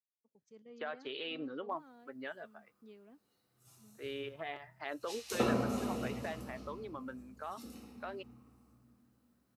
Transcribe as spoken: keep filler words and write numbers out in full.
Có cuộc chia ly Cho đó, chị em nữa, ừm, đúng đúng hông? rồi, Mình nhớ là ừm, vậy. nhiều lắm. Ừm. Thì Hà Hà Anh Tuấn tuy là mình hông phải fan Hà Anh Tuấn nhưng mà mình có có nghe